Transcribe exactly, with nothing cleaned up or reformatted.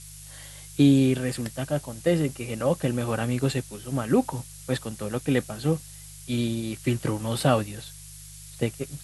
Y resulta que acontece que no, que el mejor amigo se puso maluco, pues con todo lo que le pasó, y filtró unos audios. ¿Usted qué,